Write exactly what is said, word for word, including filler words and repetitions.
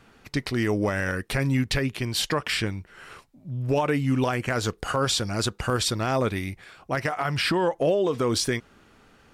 practically aware? Can you take instruction? What are you like as a person, as a personality? Like, I'm sure all of those things